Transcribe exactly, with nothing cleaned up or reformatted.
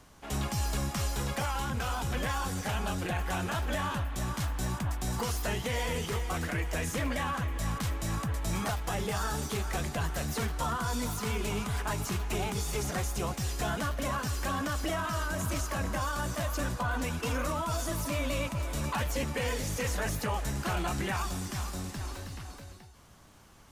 Конопля, конопля, конопля, густею покрыта земля. На полянке когда-то тюльпаны цвели, а теперь здесь растет конопля, конопля. Здесь когда-то тюльпаны и розы цвели, а теперь здесь растет конопля.